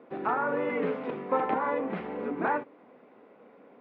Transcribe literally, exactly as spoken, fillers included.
I used to find the